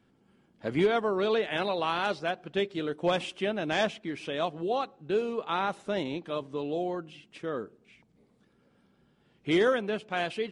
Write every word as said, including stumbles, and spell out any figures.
Have you ever really analyzed that particular question and asked yourself, what do I think of the Lord's church? Here in this passage,